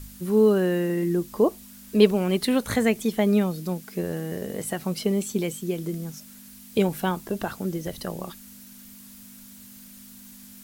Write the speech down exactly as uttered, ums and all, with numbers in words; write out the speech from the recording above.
nouveaux euh, locaux. Mais bon, on est toujours très actifs à Nyons, donc euh, ça fonctionne aussi, la Cigale de Nyons. Et on fait un peu, par contre, des after-work.